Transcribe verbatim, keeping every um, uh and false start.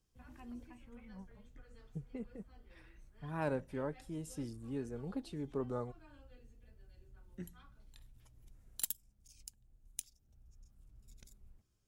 caminho do cachorro de novo. Cara, pior que esses dias, eu nunca tive problema.